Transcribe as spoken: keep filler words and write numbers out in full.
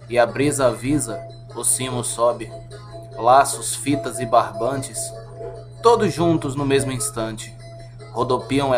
e a brisa avisa, o cimo sobe, laços, fitas e barbantes, todos juntos no mesmo instante, rodopiam